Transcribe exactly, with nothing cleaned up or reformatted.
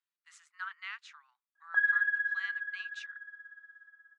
This is not natural or a part of the plan of nature.